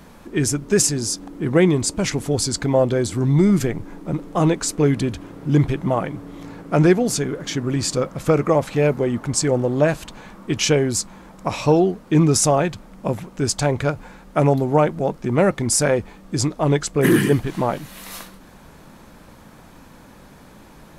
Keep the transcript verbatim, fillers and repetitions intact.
is that this is Iranian Special Forces commandos removing an unexploded limpet mine. And they've also actually released a, a photograph here where you can see on the left it shows a hole in the side of this tanker, and on the right what the Americans say is an unexploded limpet mine.